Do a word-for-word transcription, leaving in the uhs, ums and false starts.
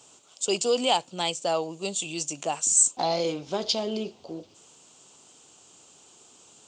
So it's only at night that we're going to use the gas. I virtually cook